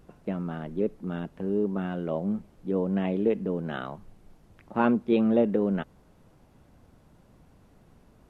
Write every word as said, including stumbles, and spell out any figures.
จะมายึดมาถือมาหลงอยู่ในฤดูหนาวความจริงฤดูหนาว